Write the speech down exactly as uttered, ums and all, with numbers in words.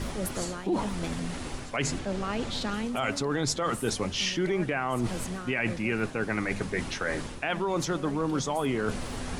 was the light Ooh. of men. Spicy. The light shines. All right, so we're going to start with this one. Shooting down the idea that they're going to make a big trade. Everyone's heard the rumors all year.